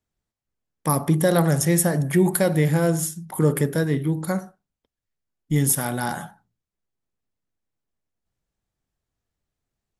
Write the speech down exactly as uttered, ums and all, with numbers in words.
Papita a la francesa, yuca, dejas croquetas de yuca y ensalada.